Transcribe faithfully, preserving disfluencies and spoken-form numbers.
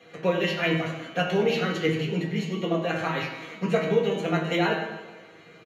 Bäuerisch einfach, platonisch handschriftlich und blies Luther mathematisch und verknotet unsere Material